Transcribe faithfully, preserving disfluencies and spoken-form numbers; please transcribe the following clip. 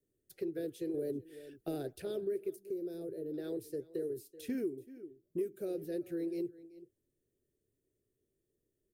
convention when uh, Tom Ricketts came out and announced that there was two new Cubs entering in